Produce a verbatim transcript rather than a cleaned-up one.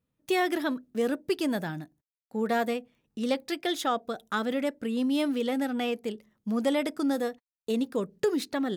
സത്യാഗ്രഹം വെറുപ്പിക്കുന്നതാണ്, കൂടാതെ electrical shop അവരുടെ പ്രീമിയം വിലനിർണ്ണയത്തിൽ മുതലെടുക്കുന്നത് എനിക്കൊട്ടും ഇഷ്ടമല്ല.